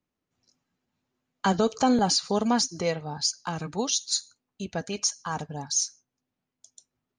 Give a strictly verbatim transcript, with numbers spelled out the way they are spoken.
Adopten les formes d'herbes, arbusts i petits arbres.